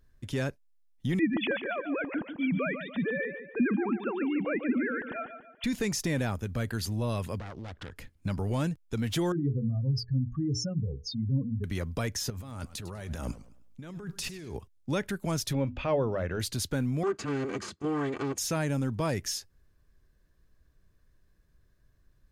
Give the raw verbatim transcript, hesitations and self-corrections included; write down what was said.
Yet, you need to check out Lectric e-bikes today, the number one selling e-bike in America. Two things stand out that bikers love about Lectric. Number one, the majority of the models come pre-assembled, so you don't need to be a bike savant to ride them. Number two, Lectric wants to empower riders to spend more time exploring outside on their bikes.